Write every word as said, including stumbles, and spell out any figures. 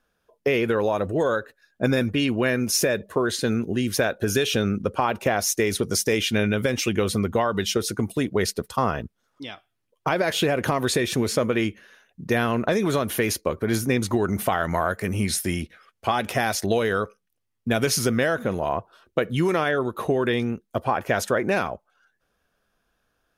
A, they're a lot of work. And then B, when said person leaves that position, the podcast stays with the station and eventually goes in the garbage. So it's a complete waste of time. Yeah. I've actually had a conversation with somebody down, I think it was on Facebook, but his name's Gordon Firemark, and he's the podcast lawyer. Now, this is American law, but you and I are recording a podcast right now.